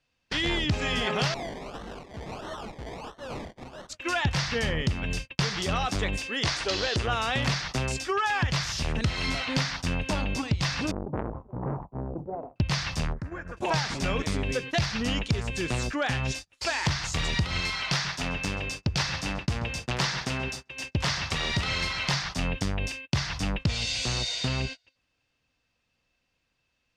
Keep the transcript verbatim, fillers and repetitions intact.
Easy, huh? Scratch game. When the object reaches the red line, scratch! With the fast notes, the technique is to scratch fast.